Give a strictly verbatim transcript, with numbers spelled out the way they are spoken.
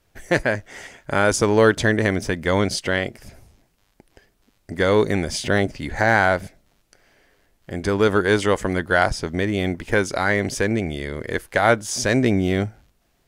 uh, so the Lord turned to him and said, go in strength. Go in the strength you have and deliver Israel from the grasp of Midian, because I am sending you. If God's sending you,